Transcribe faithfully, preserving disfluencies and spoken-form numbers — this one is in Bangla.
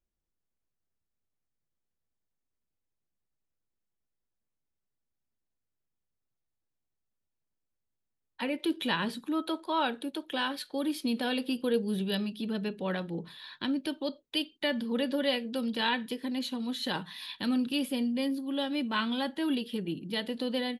আরে তুই ক্লাসগুলো তো কর, তুই তো ক্লাস করিসনি, তাহলে কি করে বুঝবি আমি কিভাবে পড়াবো? আমি তো প্রত্যেকটা ধরে ধরে একদম যার যেখানে সমস্যা, এমনকি সেন্টেন্সগুলো আমি বাংলাতেও লিখে দিই যাতে তোদের আর